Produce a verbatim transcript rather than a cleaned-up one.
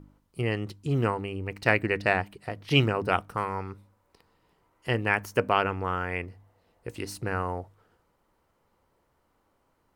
and email me, mctaggartattack at gmail dot com. And that's the bottom line. If you smell